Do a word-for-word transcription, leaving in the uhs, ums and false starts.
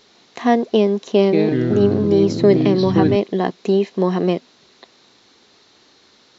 Tan Ean Kiam, Lim Nee Soon and Mohamed Latiff Mohamed.